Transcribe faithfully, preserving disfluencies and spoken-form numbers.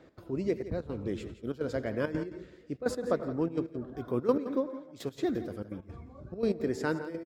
jurídicas que acá son de ellos, que no se las saca nadie, y pasa el patrimonio económico y social de esta familia. Muy interesante.